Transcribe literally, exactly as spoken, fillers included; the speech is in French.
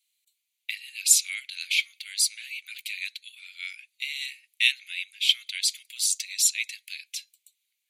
Elle est la sœur de la chanteuse Mary Margaret O'Hara et est elle-même chanteuse-compositrice-interprète.